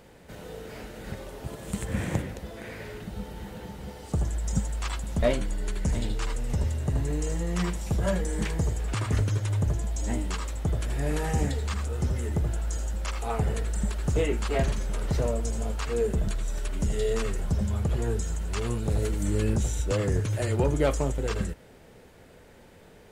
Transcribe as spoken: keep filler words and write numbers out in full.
Hey, hey, hey, hey. Alright, hit it, Kevin. I'm talking to my cousin. Yeah, my cousin. Yes, sir. Hey, what we got fun for that day?